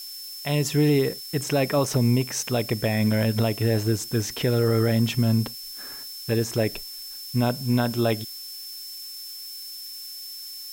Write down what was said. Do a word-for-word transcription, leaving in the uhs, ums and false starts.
And it's really, it's like also mixed like a banger. It like it has this this killer arrangement that is like not not like